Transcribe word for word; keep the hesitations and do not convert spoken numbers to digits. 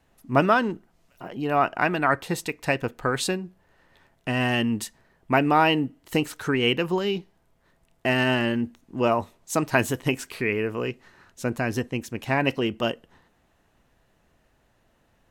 My mind, you know, I'm an artistic type of person, and my mind thinks creatively, and, well, sometimes it thinks creatively, sometimes it thinks mechanically, but